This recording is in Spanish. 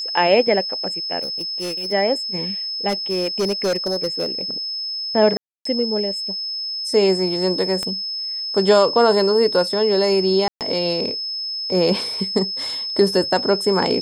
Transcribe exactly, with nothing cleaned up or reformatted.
a ella la capacitaron y que ella es Sí, la que tiene que ver cómo resuelve. La verdad, estoy muy molesta. sí, sí, yo siento que sí. Pues yo, conociendo su situación, yo le diría eh, eh, que usted está próxima a ir.